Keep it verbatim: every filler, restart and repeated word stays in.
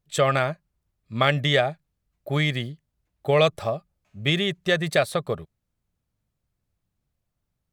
ଚଣା, ମାଣ୍ଡିଆ, କୁଇରି, କୋଳଥ, ବିରି ଇତ୍ୟାଦି ଚାଷ କରୁ ।